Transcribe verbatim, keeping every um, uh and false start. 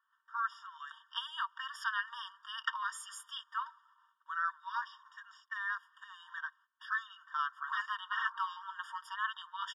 personally, e io personalmente ho assistito when our Washington staff came at a training conference. Quando è arrivato un funzionario di Washington